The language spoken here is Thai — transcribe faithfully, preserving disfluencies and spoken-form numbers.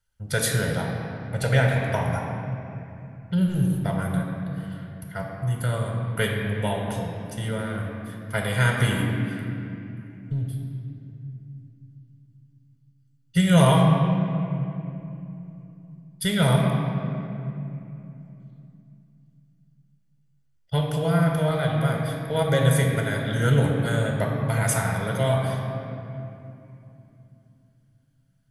มันจะเฉื่อยละมันจะไม่อยากทำต่อละอืมประมาณนั้นครับนี่ก็เป็นมุมมองผมที่ว่าภายในห้าปีอืมจริงเหรอจริงเหรอเพราะเพราะว่าเพราะว่าอะไรรู้ป่ะเพราะว่าเบนฟิตมันอะเหลือหล่นเออแบบมหาศาลแล้วก็